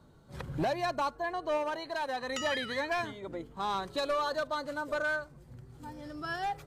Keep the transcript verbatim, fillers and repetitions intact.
ਲੈ ਵੀ ਆ ਦਾਤੇ ਨੂੰ ਦੋ ਵਾਰੀ ਕਰਾ ਦਿਆ ਕਰੀ ਦਿਹਾੜੀ ਚ ਚੰਗਾ। ਠੀਕ ਬਈ। ਹਾਂ ਚਲੋ ਆ ਜਾਓ ਪੰਜ ਨੰਬਰ। ਪੰਜ ਨੰਬਰ